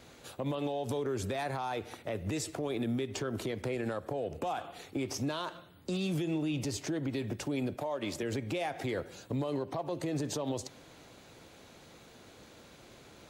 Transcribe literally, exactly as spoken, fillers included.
among all voters that high at this point in a midterm campaign in our poll. But it's not evenly distributed between the parties. There's a gap here. Among Republicans, it's almost